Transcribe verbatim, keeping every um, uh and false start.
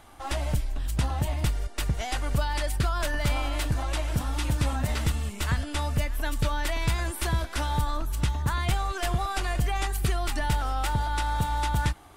Everybody's calling, I know get some for the answer calls. I only wanna dance till dawn.